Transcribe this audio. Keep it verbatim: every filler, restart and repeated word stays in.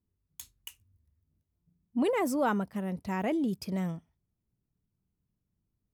Muna zuwa makaranta ran Litinin.